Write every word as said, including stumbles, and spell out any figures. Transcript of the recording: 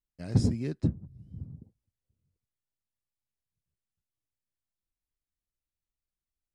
I see it.